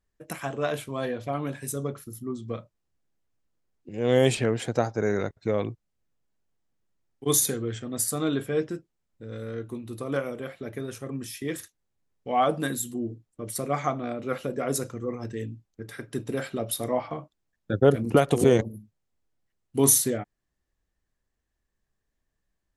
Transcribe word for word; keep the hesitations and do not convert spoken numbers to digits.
تحرقها شويه، فاعمل حسابك في فلوس بقى. ماشي يا باشا، تحت رجلك، يلا. بص يا باشا، انا السنه اللي فاتت آه، كنت طالع رحله كده شرم الشيخ، وقعدنا اسبوع. فبصراحه انا الرحله دي عايز اكررها تاني، كانت حته رحله بصراحه. سافرت كانت طلعتوا فين؟ حوار. بص يعني،